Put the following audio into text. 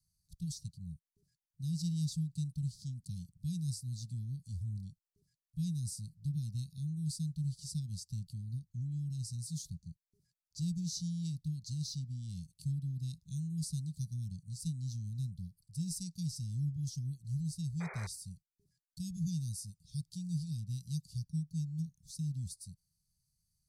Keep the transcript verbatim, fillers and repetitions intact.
不当指摘も、ナイジェリア証券取引委員会バイナンスの事業を違法に、バイナンスドバイで暗号資産取引サービス提供の運用ライセンス取得、ジェイブイシーイーエー と ジェイシービーエー 共同で暗号資産に関わるにせんにじゅうよねんど税制改正要望書を日本政府へ提出。カーブファイナンスハッキング被害で約ひゃくおくえんの不正流出。